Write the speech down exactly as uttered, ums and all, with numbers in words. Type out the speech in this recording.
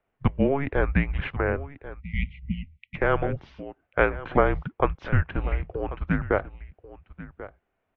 The boy and the Englishman each beat camels and climbed uncertainly onto their back.